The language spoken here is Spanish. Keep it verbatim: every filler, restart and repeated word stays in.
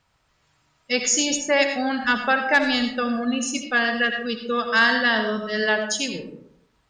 Existe un aparcamiento municipal gratuito al lado del archivo.